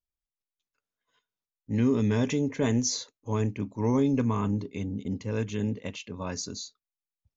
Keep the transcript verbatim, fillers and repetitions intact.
New emerging trends point to growing demand in intelligent edge devices.